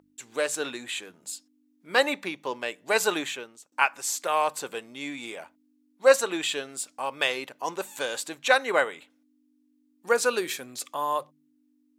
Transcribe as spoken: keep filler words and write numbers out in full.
resolutions. Many people make resolutions at the start of a new year. Resolutions are made on the first of January. Resolutions are